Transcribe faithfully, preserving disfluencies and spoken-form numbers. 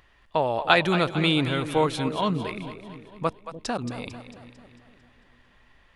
Oh, I do not mean her fortune only, but tell me,